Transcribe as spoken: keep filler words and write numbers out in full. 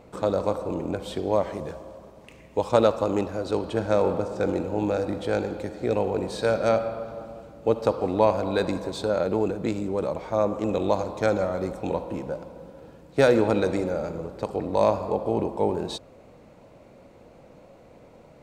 خلقكم من نفس واحدة وخلق منها زوجها وبث منهما رجالا كثيرا ونساء واتقوا الله الذي تساءلون به والأرحام إن الله كان عليكم رقيبا يا أيها الذين آمنوا اتقوا الله وقولوا قولا سديدا